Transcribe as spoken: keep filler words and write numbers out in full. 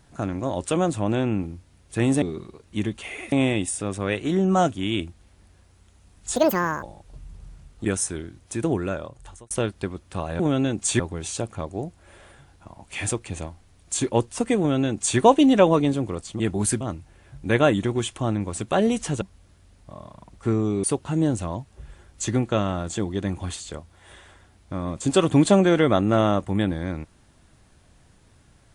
하는 건 어쩌면 저는 제 인생 그 일을 계획에 있어서의 일막이 지금 저 이었을지도 몰라요. 다섯 살 때부터 아예 보면은 직업을 시작하고 어, 계속해서 지, 어떻게 보면은 직업인이라고 하기는 좀 그렇지만 이 모습은 내가 이루고 싶어하는 것을 빨리 찾아 어, 그 속하면서 지금까지 오게 된 것이죠. 어, 진짜로 동창들을 만나 보면은